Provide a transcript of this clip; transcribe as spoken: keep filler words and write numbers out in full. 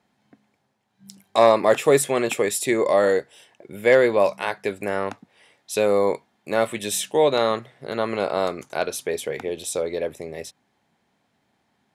Um, our choice one and choice two are very well active now. So now if we just scroll down, and I'm going to um, add a space right here just so I get everything nice.